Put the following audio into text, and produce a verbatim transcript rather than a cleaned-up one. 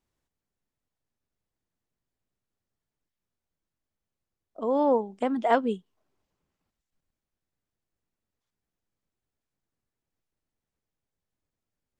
اوه جامد قوي.